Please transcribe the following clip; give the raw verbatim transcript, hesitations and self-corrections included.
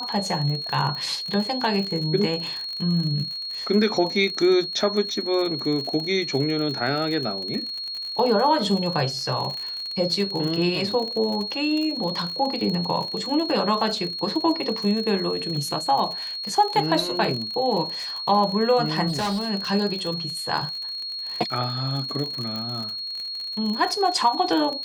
하지 않을까 이런 생각이 드는데 음. 근데 거기 그 차부집은 그 고기 종류는 다양하게 나오니? 어 여러 가지 종류가 있어. 돼지고기, 음. 소고기, 뭐 닭고기도 있는 것 같고 종류가 여러 가지 있고 소고기도 부위별로 좀 있어서 선택할 음. 수가 있고 어 물론 음. 단점은 가격이 좀 비싸. 아, 그렇구나. 음, 하지만 적어도